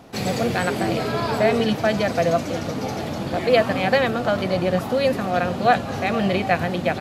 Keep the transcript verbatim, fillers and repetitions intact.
maupun ke anak saya. Saya milih Fajar pada waktu itu. Tapi ya ternyata memang kalau tidak direstuin sama orang tua, saya menderita kan di Jakarta.